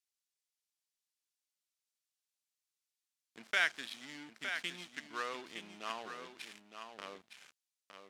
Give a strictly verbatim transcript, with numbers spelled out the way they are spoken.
In fact, as you continue to grow in knowledge of, of